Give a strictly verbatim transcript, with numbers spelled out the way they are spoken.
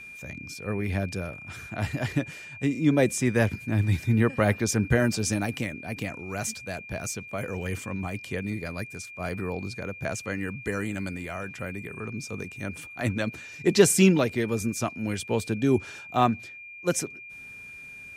things, or we had to. You might see that, I mean, in your practice, and parents are saying, "I can't, I can't wrest that pacifier away from my kid." And you got like this five-year-old who's got a pacifier, and you're burying them in the yard trying to get rid of them so they can't find them. It just seemed like it wasn't something we we're supposed to do. Um, let's